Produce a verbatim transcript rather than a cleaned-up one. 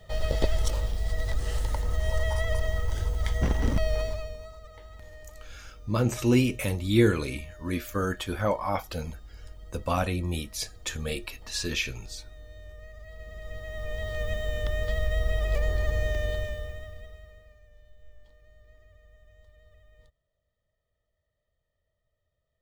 Monthly and yearly refer to how often the body meets to make decisions.